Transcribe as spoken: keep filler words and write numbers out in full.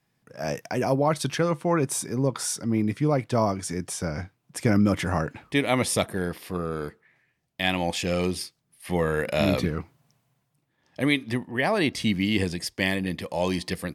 I, I watched the trailer for it. It's it looks. I mean, if you like dogs, it's uh, it's gonna melt your heart, dude. I'm a sucker for animal shows. For um, me too. I mean, the reality T V has expanded into all these different